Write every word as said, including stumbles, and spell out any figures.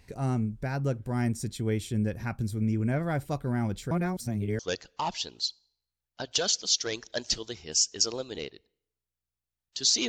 um bad luck Brian situation that happens with me whenever I fuck around with Trey. Click Options. Adjust the strength until the hiss is eliminated. To see